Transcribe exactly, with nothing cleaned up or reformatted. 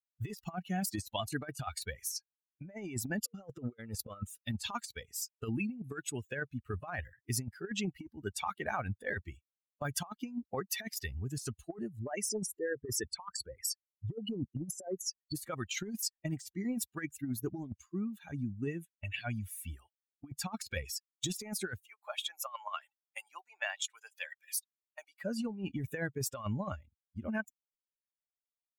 This podcast is sponsored by Talkspace. May is Mental Health Awareness Month, and Talkspace, the leading virtual therapy provider, is encouraging people to talk it out in therapy. By talking or texting with a supportive licensed therapist at Talkspace, you'll gain insights, discover truths, and experience breakthroughs that will improve how you live and how you feel. With Talkspace, just answer a few questions online, and you'll be matched with a therapist. And because you'll meet your therapist online, you don't have to